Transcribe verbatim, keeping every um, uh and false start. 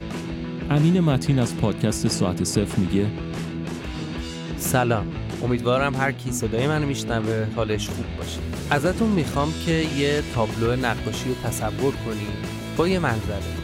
امین متین از پادکست ساعت صفر میگه سلام، امیدوارم هر کی صدای منو میشنوه حالش خوب باشه. ازتون میخوام که یه تابلو نقاشی رو تصور کنید با یه منظره.